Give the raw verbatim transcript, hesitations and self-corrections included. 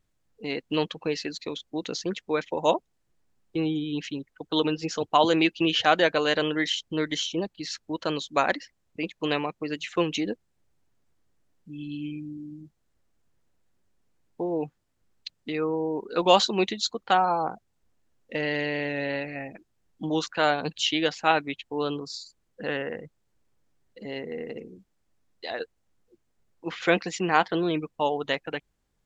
é, não tão conhecidos que eu escuto, assim, tipo, é forró. E, enfim, tipo, pelo menos em São Paulo é meio que nichado, é a galera nordest- nordestina que escuta nos bares. Tem, tipo, não é uma coisa difundida. E, pô, eu, eu gosto muito de escutar é, música antiga, sabe? Tipo, anos. é, é, o Franklin Sinatra, eu não lembro qual década